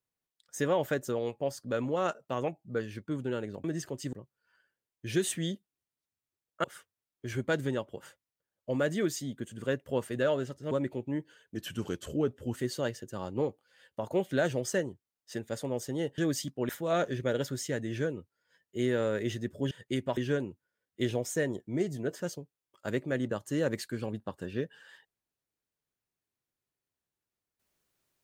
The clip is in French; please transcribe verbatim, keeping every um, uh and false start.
C'est vrai, en fait, on pense que bah, moi, par exemple, bah, je peux vous donner un exemple. Ils me disent quand ils veulent, hein, je suis un prof, je veux pas devenir prof. On m'a dit aussi que tu devrais être prof. Et d'ailleurs, certains voient mes contenus, mais tu devrais trop être professeur, et cetera. Non. Par contre, là, j'enseigne. C'est une façon d'enseigner. J'ai aussi, pour les fois, je m'adresse aussi à des jeunes et, euh, et j'ai des projets et par les jeunes et j'enseigne, mais d'une autre façon, avec ma liberté, avec ce que j'ai envie de partager.